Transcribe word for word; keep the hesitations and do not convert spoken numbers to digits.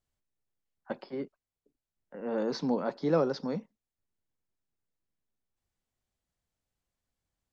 أكيد. آه اسمه أكيلا ولا اسمه إيه؟